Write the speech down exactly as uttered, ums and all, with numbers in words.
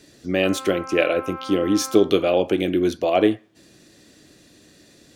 man strength yet. I think, you know, he's still developing into his body.